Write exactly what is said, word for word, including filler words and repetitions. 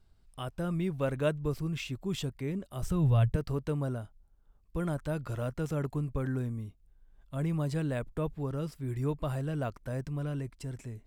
आता मी वर्गात बसून शिकू शकेन असं वाटत होतं मला, पण आता घरातच अडकून पडलोय मी आणि माझ्या लॅपटॉपवरच व्हिडिओ पाहायला लागतायत मला लेक्चरचे.